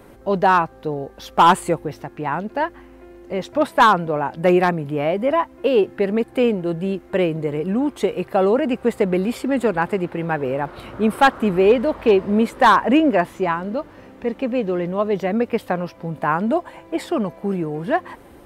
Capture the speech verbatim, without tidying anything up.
ho dato spazio a questa pianta, eh, spostandola dai rami di edera e permettendo di prendere luce e calore di queste bellissime giornate di primavera. Infatti vedo che mi sta ringraziando perché vedo le nuove gemme che stanno spuntando e sono curiosa